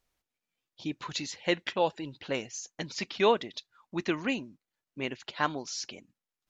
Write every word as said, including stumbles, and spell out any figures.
He put his headcloth in place and secured it with a ring made of camel's skin.